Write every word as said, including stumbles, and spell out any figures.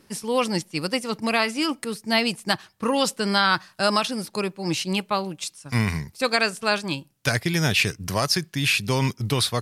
сложностей. Вот эти вот морозилки установить на, просто на э, машины скорой помощи не получится. Mm-hmm. Все гораздо сложнее. Так или иначе, двадцать тысяч доз